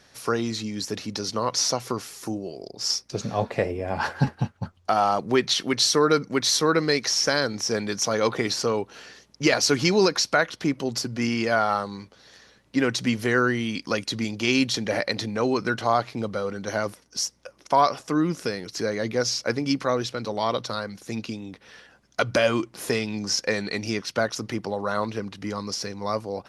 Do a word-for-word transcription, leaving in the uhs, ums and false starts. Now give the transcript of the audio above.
phrase used that he does not suffer fools. Doesn't okay, yeah. uh, which which sort of which sort of makes sense, and it's like, okay, so yeah, so he will expect people to be, um, you know, to be very like to be engaged and to and to know what they're talking about and to have thought through things. I guess I think he probably spent a lot of time thinking about things, and and he expects the people around him to be on the same level.